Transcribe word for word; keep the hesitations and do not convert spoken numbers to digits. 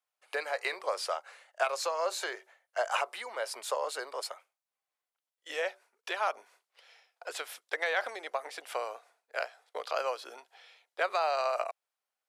den har ændret sig. Er der så også, har biomassen så også ændret sig? Ja, det har den. Altså, dengang jeg kom ind i branchen for ja, små tredive år siden, der var